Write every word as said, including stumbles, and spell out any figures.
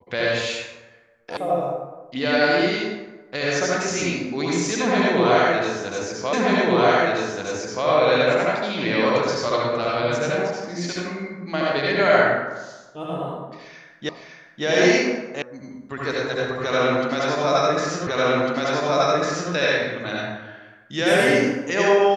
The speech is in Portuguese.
Pet. E aí, é, só que assim, o ensino regular dessa, dessa escola, regular dessa, dessa escola era fraquinho, e a outra escola que eu estava antes era um ensino mais, bem melhor. Uhum. E, e aí, é, porque, até porque ela era muito mais voltada para ensino, porque ela era muito mais voltada para ensino técnico, né? E aí, eu